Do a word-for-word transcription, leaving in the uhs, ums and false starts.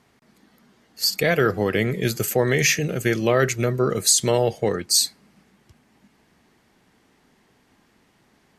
Scatter-hoarding is the formation of a large number of small hoards.